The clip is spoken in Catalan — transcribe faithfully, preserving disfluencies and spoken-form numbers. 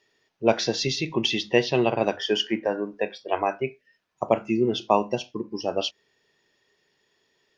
L'exercici consisteix en la redacció escrita d'un text dramàtic a partir d'unes pautes proposades.